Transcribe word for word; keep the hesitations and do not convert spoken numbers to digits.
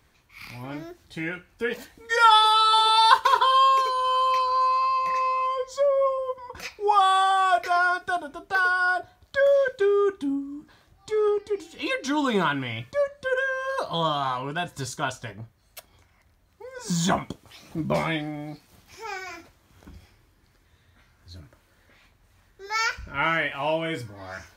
One, two, three. Go! Zoom! Whoa! Da, da, da, da, da. Do, do, do. Do, do, do. You're drooling on me. Do, do, do. Oh, that's disgusting. Jump. Boing. Jump. All right, always more.